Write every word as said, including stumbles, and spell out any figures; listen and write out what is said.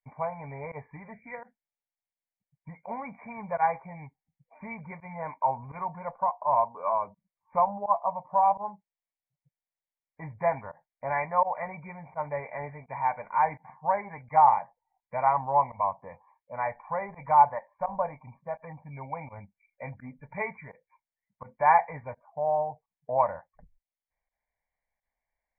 playing in the A F C this year, the only team that I can see giving them a little bit of pro- uh, uh, somewhat of a problem is Denver. And I know any given Sunday, anything can happen. I pray to God that I'm wrong about this. And I pray to God that somebody can step into New England and beat the Patriots. But that is a tall order.